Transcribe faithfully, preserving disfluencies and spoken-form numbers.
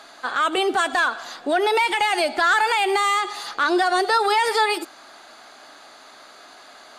அப்படின்னு பார்த்தா ஒண்ணுமே கிடையாது. காரணம் என்ன? அங்க வந்து உயர்கல்வி